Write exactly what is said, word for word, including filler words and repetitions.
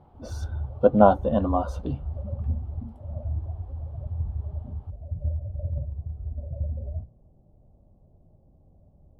but not the animosity.